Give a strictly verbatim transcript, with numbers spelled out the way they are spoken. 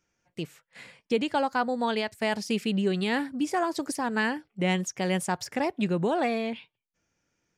Jadi kalau kamu mau lihat versi videonya, bisa langsung ke sana dan sekalian subscribe juga boleh.